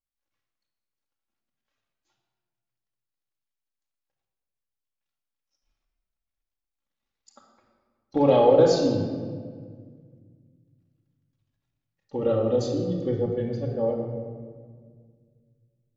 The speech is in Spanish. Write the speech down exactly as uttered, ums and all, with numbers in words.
Por ahora sí, por ahora sí, pues apenas acaba.